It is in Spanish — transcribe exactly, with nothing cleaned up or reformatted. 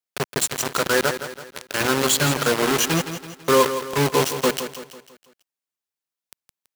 su carrera, ganándose en Revolution Pro Rudos ocho.